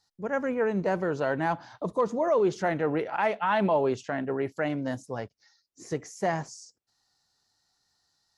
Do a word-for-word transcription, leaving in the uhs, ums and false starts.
whatever your endeavors are. Now, of course, we're always trying to, re I, I'm always trying to reframe this like success